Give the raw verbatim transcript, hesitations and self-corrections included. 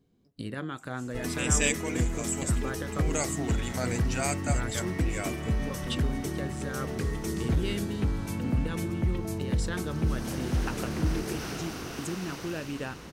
era Makanga yasalawo fu rimaneggiata e ampliata kirombe kya zaabu ebyembi munda mu yo eyasanga muwadde akatundu k'etti nze nakulabira